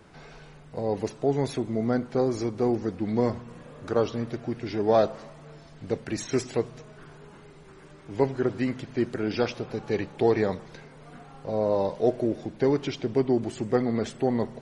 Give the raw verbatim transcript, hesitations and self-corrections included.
Възползвам се от момента, за да уведома гражданите, които желаят да присъстват в градинките и прилежащата територия около хотела, че ще бъде обособено место, на